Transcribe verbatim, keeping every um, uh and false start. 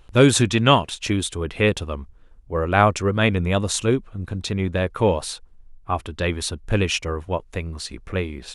Those who did not choose to adhere to them were allowed to remain in the other sloop and continue their course, after Davis had pillaged her of what things he pleased.